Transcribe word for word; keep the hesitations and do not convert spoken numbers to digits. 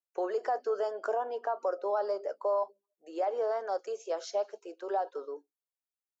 Publikatu den kronika Portugaleko Diario de Noticiasek titulatu du.